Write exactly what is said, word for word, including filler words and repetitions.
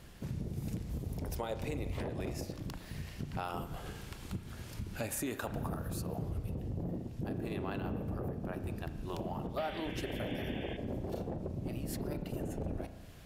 It's my opinion here, at least. Um, I see a couple cars, so I mean, my opinion might not be perfect, but I think I'm a little on. A lot of little chips right there. And he scraped against something, right?